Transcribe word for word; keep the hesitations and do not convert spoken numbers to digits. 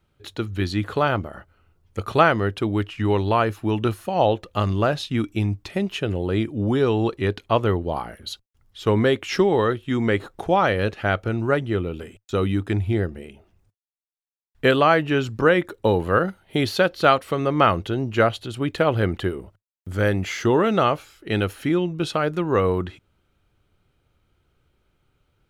midst of busy clamor, the clamor to which your life will default unless you intentionally will it otherwise. So make sure you make quiet happen regularly so you can hear me. Elijah's break over, he sets out from the mountain just as we tell him to. Then, sure enough, in a field beside the road,